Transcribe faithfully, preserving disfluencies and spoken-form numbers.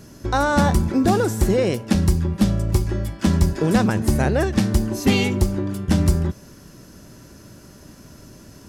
Ah, no lo sé. ¿Una manzana? Sí.